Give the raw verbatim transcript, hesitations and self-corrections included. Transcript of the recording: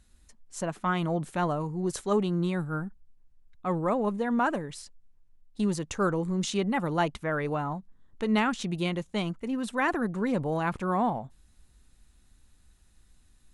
said a fine old fellow who was floating near her. A row of their mothers. He was a turtle whom she had never liked very well, but now she began to think that he was rather agreeable after all.